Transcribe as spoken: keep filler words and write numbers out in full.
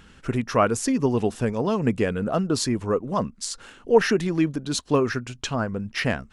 Should he try to see the little thing alone again and undeceive her at once, or should he leave the disclosure to time and chance?